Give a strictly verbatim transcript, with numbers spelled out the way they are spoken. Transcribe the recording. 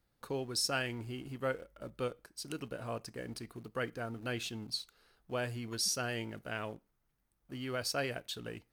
Kaur was saying, he, he wrote a book, it's a little bit hard to get into, called The Breakdown of Nations, where he was saying about the U S A actually,